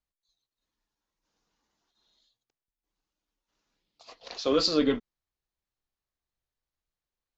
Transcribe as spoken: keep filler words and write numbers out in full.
So this is a good